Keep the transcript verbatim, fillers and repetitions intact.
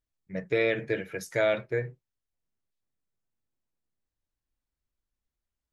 meterte, refrescarte.